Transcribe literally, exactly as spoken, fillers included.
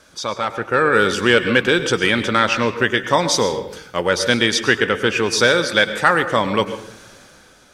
South Africa is readmitted to the International Cricket Council. A West Indies cricket official says let CARICOM look...